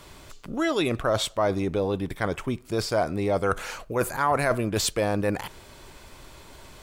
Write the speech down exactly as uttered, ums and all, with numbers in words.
really impressed by the ability to kind of tweak this, that, and the other without having to spend an